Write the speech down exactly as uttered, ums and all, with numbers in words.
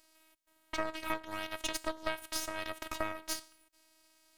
Draw the outline of just the left side of the clouds.